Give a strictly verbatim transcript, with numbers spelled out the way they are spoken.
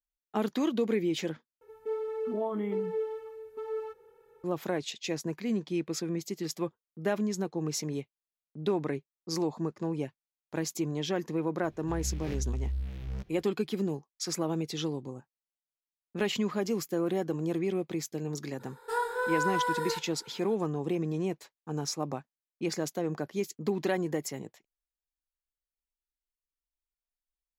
Артур, добрый вечер. Morning. Главврач частной клиники и по совместительству давней знакомой семьи. Добрый, зло хмыкнул я. Прости, мне жаль твоего брата, мои соболезнования. Я только кивнул, со словами тяжело было. Врач не уходил, стоял рядом, нервируя пристальным взглядом. Я знаю, что тебе сейчас херово, но времени нет, она слаба. Если оставим как есть, до утра не дотянет.